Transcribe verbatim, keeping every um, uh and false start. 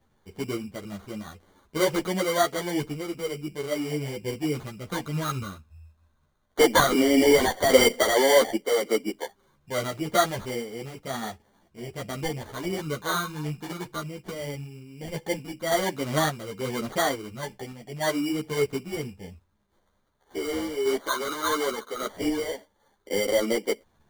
de fútbol internacional. Profe, ¿cómo le va? Carlos Bustinero, todo el equipo de Radio uno Deportivo de Santa Fe, ¿cómo anda? ¿Qué tal? Muy, muy buenas tardes para vos y todo tu equipo. Bueno, aquí estamos eh, en esta en esta pandemia, saliendo acá en el interior está mucho menos complicado que en Holanda, lo que es Buenos Aires, ¿no? ¿Cómo, cómo ha vivido todo este tiempo? Sí, es algo nuevo, desconocido, eh, realmente